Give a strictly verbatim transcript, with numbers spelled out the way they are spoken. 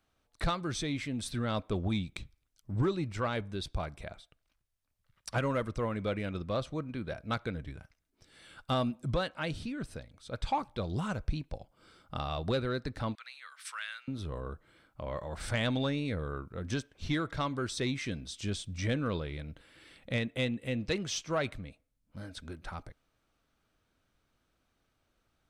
conversations throughout the week really drive this podcast. I don't ever throw anybody under the bus. Wouldn't do that. Not going to do that. Um, but I hear things. I talk to a lot of people, uh, whether at the company or friends or or, or family or, or just hear conversations just generally. And, and, and, and things strike me. That's a good topic.